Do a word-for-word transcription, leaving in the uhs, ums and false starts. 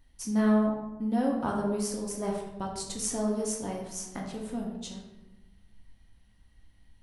Now no other resource left but to sell your slaves and your furniture.